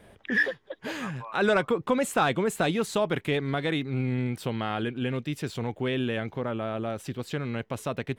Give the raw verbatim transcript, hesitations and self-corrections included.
Allora, co- come stai? Come stai? Io so perché magari, mh, insomma, le, le notizie sono quelle, ancora la, la situazione non è passata, che